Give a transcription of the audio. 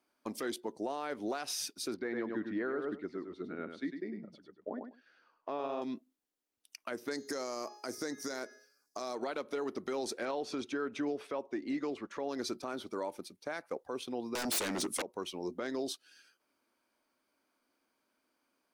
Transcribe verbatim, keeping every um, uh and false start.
on Facebook Live. Less, says Daniel Gutierrez, because it was an N F C team. That's a good point. Um, I think uh, I think that uh, right up there with the Bills, L, says Jared Jewell, felt the Eagles were trolling us at times with their offensive attack. Felt personal to them, same as it felt personal to the Bengals.